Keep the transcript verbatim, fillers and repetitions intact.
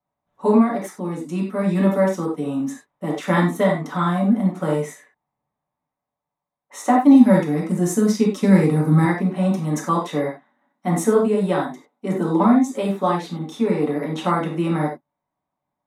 Homer explores deeper universal themes that transcend time and place. Stephanie Herdrick is Associate Curator of American Painting and Sculpture, and Sylvia Yunt is the Lawrence A. Fleischman Curator in charge of the American